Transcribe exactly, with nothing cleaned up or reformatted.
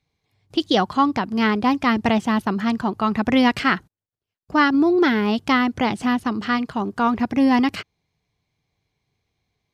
ที่เกี่ยวข้องกับงานด้านการประชาสัมพันธ์ของกองทัพเรือค่ะความมุ่งหมายการประชาสัมพันธ์ของกองทัพเรือนะคะ